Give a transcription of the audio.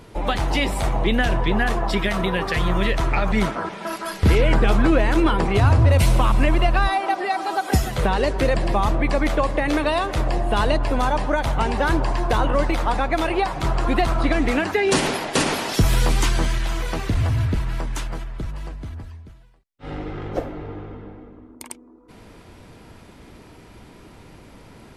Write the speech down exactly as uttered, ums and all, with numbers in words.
पच्चीस winner winner chicken dinner चाहिए मुझे अभी। ए डब्ल्यू एम मांग रही है, तेरे बाप ने भी देखा है डब्ल्यू एम का सपना? साले तेरे बाप भी कभी टॉप टेन में गया? साले तुम्हारा पूरा खानदान दाल रोटी खा खा के मर गया, तुझे चिकन डिनर चाहिए?